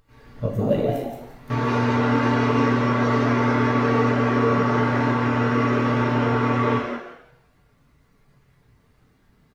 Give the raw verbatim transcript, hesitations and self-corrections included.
of the lathe.